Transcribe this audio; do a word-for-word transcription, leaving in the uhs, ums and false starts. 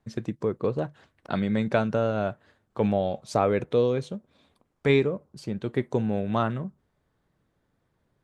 ese tipo de cosas. A mí me encanta como saber todo eso, pero siento que como humano